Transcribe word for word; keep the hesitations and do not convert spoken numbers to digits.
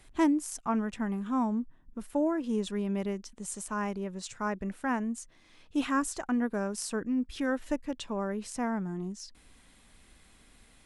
Hence, on returning home, before he is readmitted to the society of his tribe and friends, he has to undergo certain purificatory ceremonies.